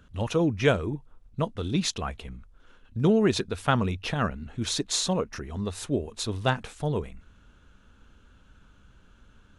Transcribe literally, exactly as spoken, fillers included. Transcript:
Not old Joe, not the least like him, nor is it the family Charon who sits solitary on the thwarts of that following.